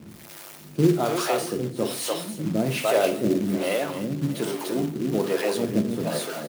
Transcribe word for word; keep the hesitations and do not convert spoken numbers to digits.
Peu après cette sortie, Baïchkal ou Mer quitte le groupe pour des raisons controversées.